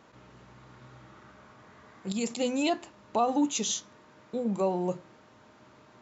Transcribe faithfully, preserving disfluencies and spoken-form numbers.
если нет получишь угол